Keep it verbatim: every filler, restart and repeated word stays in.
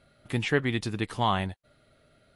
contributed to the decline.